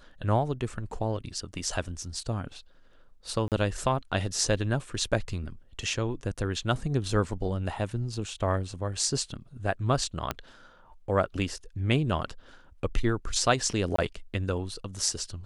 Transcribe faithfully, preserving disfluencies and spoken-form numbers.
and all the different qualities of these heavens and stars, so that I thought I had said enough respecting them to show that there is nothing observable in the heavens or stars of our system that must not, or at least may not, appear precisely alike in those of the system